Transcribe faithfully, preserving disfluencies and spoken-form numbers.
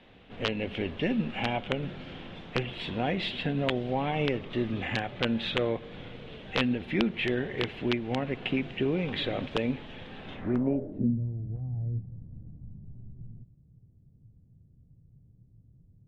And if it didn't happen, it's nice to know why it didn't happen, so in the future, if we want to keep doing something, we need to know